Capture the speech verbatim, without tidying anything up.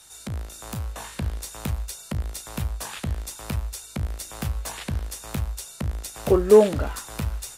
Kulunga.